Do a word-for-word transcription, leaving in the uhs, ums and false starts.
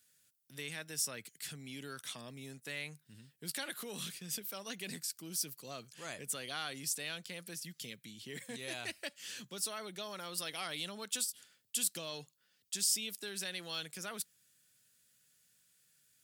they had this like commuter commune thing. Mm-hmm. It was kind of cool because it felt like an exclusive club. Right. It's like, ah, you stay on campus, you can't be here. Yeah. But so I would go and I was like, all right, you know what? Just, just go, just see if there's anyone. Cause I was